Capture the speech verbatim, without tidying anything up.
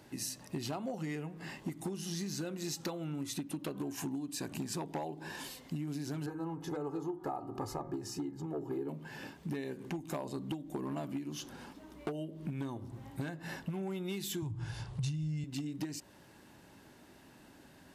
já morreram e cujos exames estão no Instituto Adolfo Lutz, aqui em São Paulo, e os exames ainda não tiveram resultado para saber se eles morreram de, por causa do coronavírus ou não, né? No início de, de desse